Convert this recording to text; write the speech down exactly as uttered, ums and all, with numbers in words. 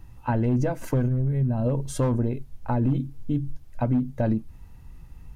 A Leia fue revelado sobre Ali ibn Abi Talib.